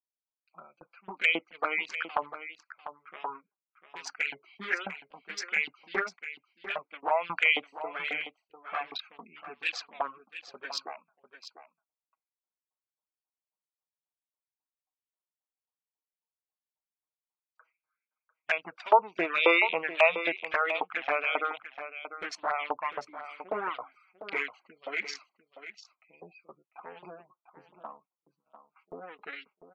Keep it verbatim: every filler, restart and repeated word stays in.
Uh, the two gate varies come, come from this gate here and this gate here, and the one gate delay comes from either this one or this one or this one. And the total delay in an n-bit karaoke header is now going to be four gate delays. Okay, so the total is now, is now four gate